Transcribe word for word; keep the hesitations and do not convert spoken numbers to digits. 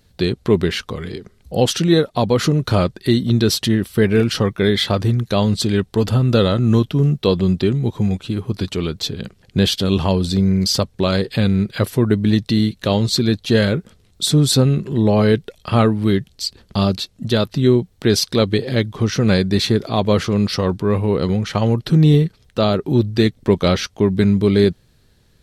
প্রবেশ করে। অস্ট্রেলিয়ার আবাসন খাত এই ইন্ডাস্ট্রির ফেডারেল সরকারের স্বাধীন কাউন্সিলের প্রধান দ্বারা নতুন তদন্তের মুখোমুখি হতে চলেছে। National housing supply and affordability কাউন্সিলের চেয়ার সুসান লয়েড হারউইটজ আজ জাতীয় প্রেস ক্লাবে এক ঘোষণায় দেশের আবাসন সরবরাহ এবং সামর্থ্য নিয়ে তার উদ্বেগ প্রকাশ করবেন বলে